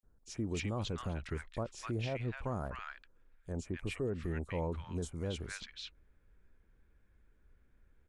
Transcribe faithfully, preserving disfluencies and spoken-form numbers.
She was not attractive, but she had her pride, and she preferred being called Miss Vezzis.